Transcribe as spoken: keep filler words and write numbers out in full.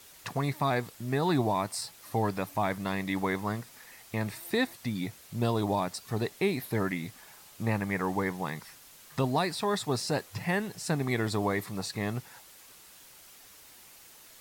twenty-five milliwatts for the five ninety wavelength, and fifty milliwatts for the eight thirty nanometer wavelength. The light source was set ten centimeters away from the skin,